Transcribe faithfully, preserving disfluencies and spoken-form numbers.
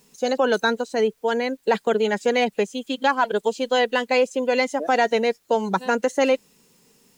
Por lo tanto, se disponen las coordinaciones específicas a propósito del Plan Calles Sin Violencias para tener con bastante selectividad